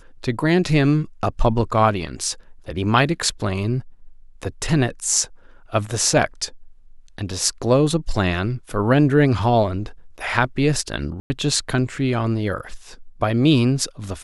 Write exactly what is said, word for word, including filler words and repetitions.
to grant him a public audience that he might explain the tenets of the sect and disclose a plan for rendering Holland the happiest and richest country on the earth by means of the